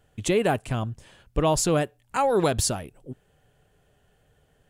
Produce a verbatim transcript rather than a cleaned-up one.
j dot com, but also at our website,